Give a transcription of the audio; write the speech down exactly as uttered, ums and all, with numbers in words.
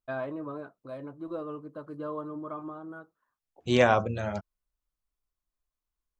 Ya ini Bang ya, nggak enak juga kalau kita kejauhan umur sama anak. Iya, benar.